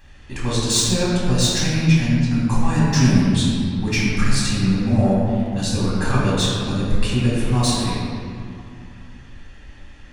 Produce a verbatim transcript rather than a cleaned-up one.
It was disturbed by strange and unquiet dreams, which impressed him the more as they were covered by the peculiar philosophy.